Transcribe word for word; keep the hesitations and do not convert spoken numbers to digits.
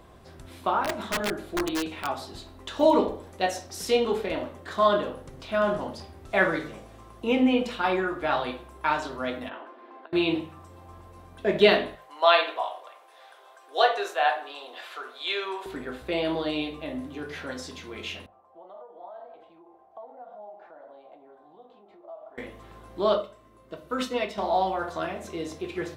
five hundred forty-eight houses total. That's single family, condo, townhomes, everything in the entire valley as of right now. I mean, again, mind-boggling. What does that mean for you, for your family, and your current situation? Well, number one, if you own a home currently and you're looking to upgrade, look, the first thing I tell all of our clients is if you're